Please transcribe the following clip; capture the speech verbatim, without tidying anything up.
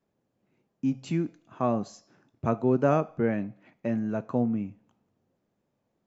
Etude House Pagoda Brand and Lancome